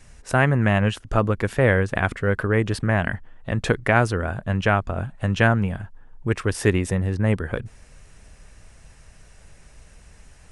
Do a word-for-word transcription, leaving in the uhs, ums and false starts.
Simon managed the public affairs after a courageous manner, and took Gazara and Joppa and Jamnia, which were cities in his neighborhood.